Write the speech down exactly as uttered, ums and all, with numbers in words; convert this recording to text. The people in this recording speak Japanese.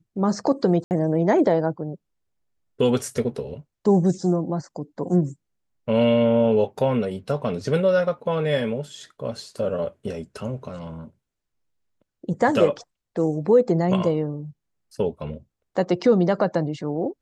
マスコットみたいなのいない？大学に。動物ってこと？動物のマスコット。うん。ああ、わかんない。いたかな。自分の大学はね、もしかしたら、いや、いたのかな。いたんだよ。きっと覚えてないんだよ。そうかも。だって興味なかったんでしょ？